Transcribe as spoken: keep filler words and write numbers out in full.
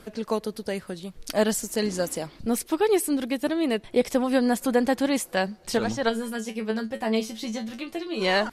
Tylko o to tutaj chodzi. Resocjalizacja. No spokojnie, są drugie terminy. Jak to mówią, na studenta turystę. Trzeba Czemu? się rozeznać, jakie będą pytania i się przyjdzie w drugim terminie.